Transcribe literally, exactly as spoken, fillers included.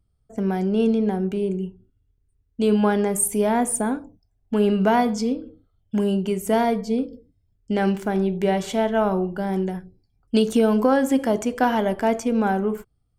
themanini na mbili. Ni mwanasiasa, mwimbaji, mwigizaji na mfanyabiashara wa Uganda. Ni kiongozi katika harakati maarufu